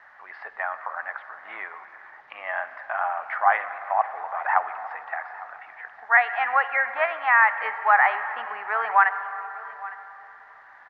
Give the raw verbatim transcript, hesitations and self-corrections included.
We sit down for our next review and uh, try and be thoughtful about how we can save taxes in the future. Right, and what you're getting at is what I think we really want to